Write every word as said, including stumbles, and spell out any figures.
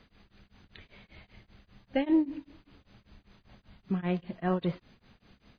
Then my eldest